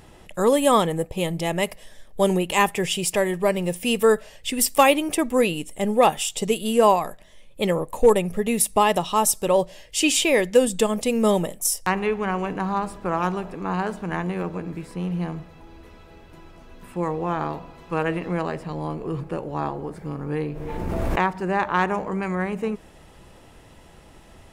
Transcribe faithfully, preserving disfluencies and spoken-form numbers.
Early on in the pandemic, one week after she started running a fever, she was fighting to breathe and rushed to the E R. In a recording produced by the hospital, she shared those daunting moments. I knew when I went in the hospital, I looked at my husband, I knew I wouldn't be seeing him for a while, but I didn't realize how long that while was going to be. After that, I don't remember anything.